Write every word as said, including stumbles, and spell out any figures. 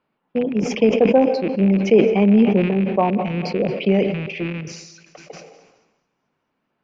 He is capable to imitate any human form and to appear in dreams.